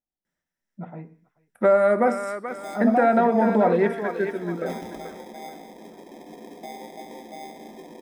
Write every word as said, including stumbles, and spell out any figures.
ده حقيقي. فبس انا انت معاك في ناوي الحته برضو على ايه في حته ال-